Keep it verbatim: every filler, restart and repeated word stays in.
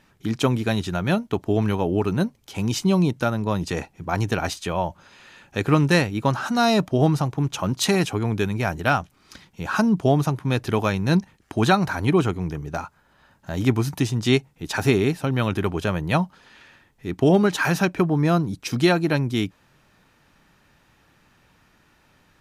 일정 기간이 지나면 또 보험료가 오르는 갱신형이 있다는 건 이제 많이들 아시죠. 그런데 이건 하나의 보험 상품 전체에 적용되는 게 아니라 한 보험 상품에 들어가 있는 보장 단위로 적용됩니다. 이게 무슨 뜻인지 자세히 설명을 드려보자면요. 보험을 잘 살펴보면 이 주계약이라는 게